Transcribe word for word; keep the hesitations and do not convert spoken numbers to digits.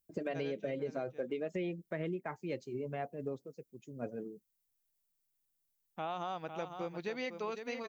से मैंने ये करंट पहली अफेयर में सॉल्व क्या? कर दी। वैसे ये पहेली काफी अच्छी थी, मैं अपने दोस्तों से पूछूंगा जरूर। हाँ हाँ, मतलब मुझे भी एक दोस्त ने